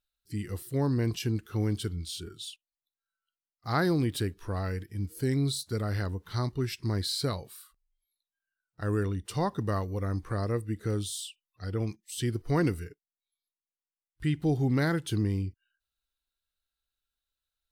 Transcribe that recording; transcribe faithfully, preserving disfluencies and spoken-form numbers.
the aforementioned coincidences. I only take pride in things that I have accomplished myself. I rarely talk about what I'm proud of because I don't see the point of it. People who matter to me